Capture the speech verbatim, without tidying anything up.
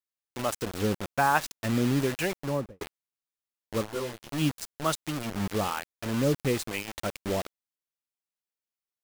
They must observe a fast, and may neither drink nor bathe. What little he eats must be eaten dry, and in no case may he touch water.